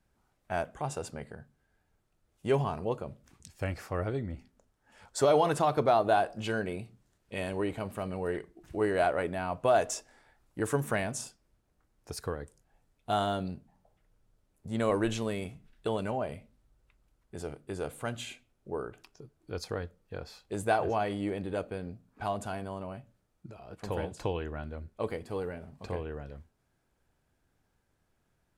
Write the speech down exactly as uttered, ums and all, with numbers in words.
at Process Maker. Johan, welcome. Thank you for having me. So I want to talk about that journey and where you come from and where, where you're at right now, but you're from France. That's correct. Um, you know, originally Illinois is a is a French word. That's right, yes. Is that yes. why you ended up in Palatine, Illinois? Uh, to- totally random. Okay, totally random. Okay. Totally random.